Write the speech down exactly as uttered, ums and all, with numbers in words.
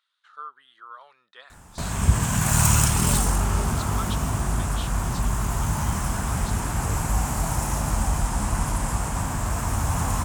Hurry your own dance. It's much more